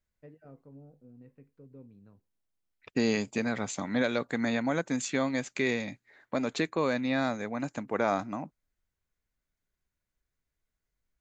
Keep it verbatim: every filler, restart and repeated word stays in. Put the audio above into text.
ha llevado como un efecto dominó. Sí, tienes razón. Mira, lo que me llamó la atención es que, bueno, Checo venía de buenas temporadas, ¿no?